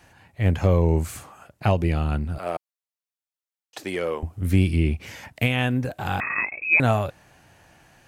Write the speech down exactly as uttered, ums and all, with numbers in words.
and Hove, Albion, uh, to the O, V E. And, uh, you know,